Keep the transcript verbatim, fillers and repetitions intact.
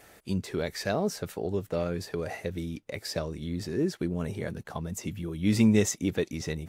into Excel. So for all of those who are heavy Excel users, we want to hear in the comments if you're using this, if it is any